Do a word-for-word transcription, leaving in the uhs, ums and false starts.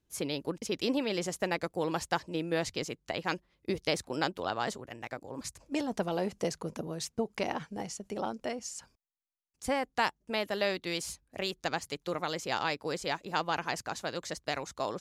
niin kuin siitä inhimillisestä näkökulmasta, niin myöskin sitten ihan yhteiskunnan tulevaisuuden näkökulmasta. Millä tavalla yhteiskunta voisi tukea näissä tilanteissa? Se, että meiltä löytyisi riittävästi turvallisia aikuisia ihan varhaiskasvatuksesta peruskoulusta.